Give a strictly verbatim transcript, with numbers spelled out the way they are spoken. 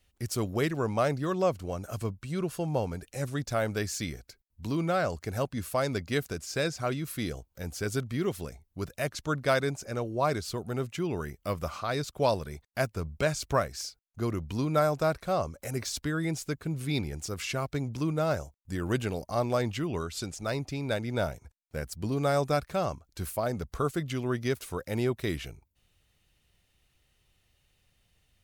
It's a way to remind your loved one of a beautiful moment every time they see it. Blue Nile can help you find the gift that says how you feel and says it beautifully, with expert guidance and a wide assortment of jewelry of the highest quality at the best price. Go to Blue Nile dot com and experience the convenience of shopping Blue Nile, the original online jeweler since nineteen ninety-nine. That's Blue Nile dot com to find the perfect jewelry gift for any occasion.